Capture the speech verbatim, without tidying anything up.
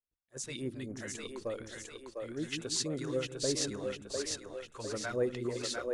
As the evening drew to a close, they reached a singular basin called the Valley de